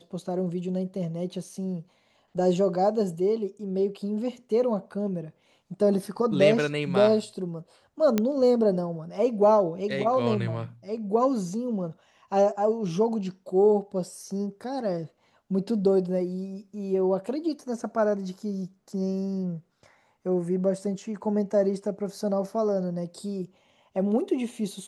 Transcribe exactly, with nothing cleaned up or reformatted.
postaram um vídeo na internet assim das jogadas dele e meio que inverteram a câmera. Então ele ficou Lembra destro, Neymar. destro, mano. Mano, não lembra não, mano. É igual, é É igual o igual o Neymar. Neymar. É igualzinho, mano. A- a- o jogo de corpo, assim, cara, é muito doido, né? E, e eu acredito nessa parada de que quem eu vi bastante comentarista profissional falando, né? Que é muito difícil